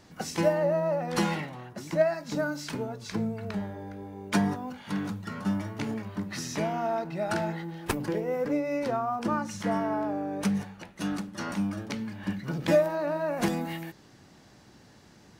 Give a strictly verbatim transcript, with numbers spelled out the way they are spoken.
I said, I said just what you want, 'cause I got my baby on my side. But then